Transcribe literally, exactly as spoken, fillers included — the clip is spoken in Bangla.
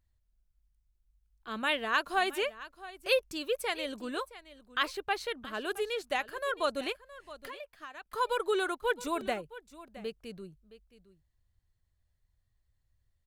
আমার রাগ হয় যে এই টিভি চ্যানেলগুলো আশেপাশের ভালো জিনিস দেখানোর বদলে খালি খারাপ খবরগুলোর ওপর জোর দেয়। ব্যক্তি দুই